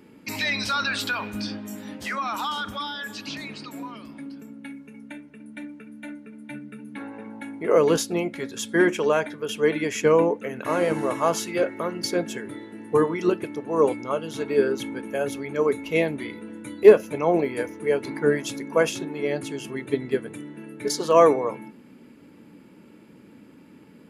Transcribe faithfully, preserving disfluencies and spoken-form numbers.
Things others don't. You are hardwired to change the world. You are listening to the Spiritual Activist Radio Show, and I am Rahasya Uncensored, where we look at the world not as it is, but as we know it can be, if and only if we have the courage to question the answers we've been given. This is our world.